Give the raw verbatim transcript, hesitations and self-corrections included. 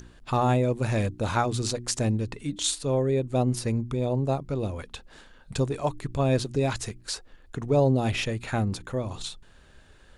High overhead the houses extended, each story advancing beyond that below it, until the occupiers of the attics could well nigh shake hands across.